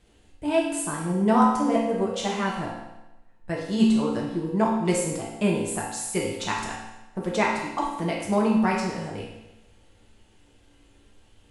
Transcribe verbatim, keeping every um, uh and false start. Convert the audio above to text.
begged Simon not to let the butcher have her, but he told them he would not listen to any such silly chatter, and for Jack to be off the next morning bright and early.